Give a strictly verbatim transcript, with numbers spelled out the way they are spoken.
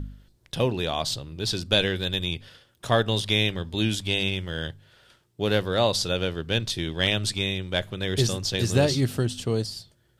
totally awesome. This is better than any Cardinals game or Blues game or whatever else that I've ever been to. Rams game back when they were is, still in Saint Louis. Is that your first choice?